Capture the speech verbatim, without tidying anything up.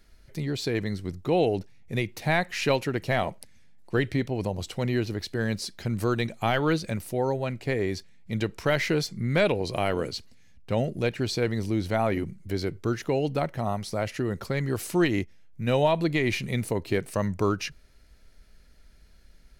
your savings with gold in a tax-sheltered account. Great people with almost twenty years of experience converting I R As and four oh one k's into precious metals I R As. Don't let your savings lose value. Visit birchgold.com slash true and claim your free, no obligation info kit from Birch.